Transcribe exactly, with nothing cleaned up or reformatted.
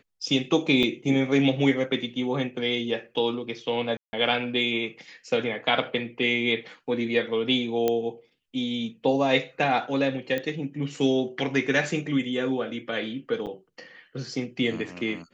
Siento que tienen ritmos muy repetitivos entre ellas, todo lo que son Ariana Grande, Sabrina Carpenter, Olivia Rodrigo y toda esta ola de muchachas, incluso por desgracia incluiría a Dua Lipa ahí, pero no sé si entiendes que